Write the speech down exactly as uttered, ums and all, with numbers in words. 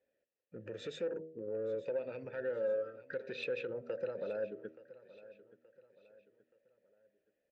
البروسيسور، وطبعا اهم حاجه كارت الشاشه لو انت هتلعب العاب وكده.